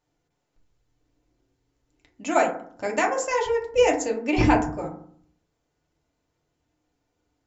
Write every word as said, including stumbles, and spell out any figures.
джой когда высаживают перцы в грядку